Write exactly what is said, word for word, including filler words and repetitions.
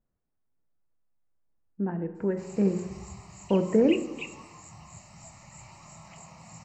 Vale, pues es hotel,